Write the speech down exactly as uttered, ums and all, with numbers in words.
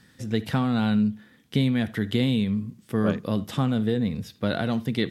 They count on game after game for right. a ton of innings, but I don't think it